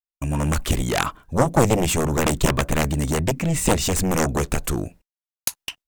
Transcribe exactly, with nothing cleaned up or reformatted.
muno makiria gũkũ ithimi cia ũrugarĩ ikĩambatĩra nginyagia degree Celsius mĩrongo ĩtatũ.